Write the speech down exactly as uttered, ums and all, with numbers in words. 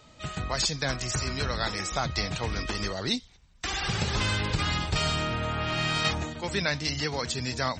ဝါရှင်တန် ဒီ စီ မြို့တော်ကနေစတင်ထုတ်လွှင့်ပေးနေပါပြီ။ကိုဗစ် ၁၉ အရေးပေါ်အခြေအနေကြောင့်